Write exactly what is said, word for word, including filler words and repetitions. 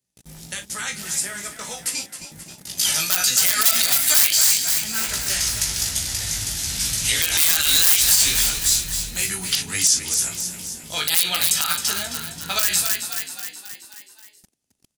That dragon is tearing up the whole keep. I'm about to tear off your face. I'm out of that. You're gonna be out of the light soon. Maybe we can race it with them. Oh, now you want to talk to them? How about I just...